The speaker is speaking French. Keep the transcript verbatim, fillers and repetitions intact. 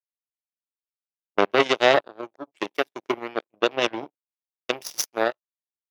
La daïra regroupe les quatre communes d'Amalou, M'Cissna.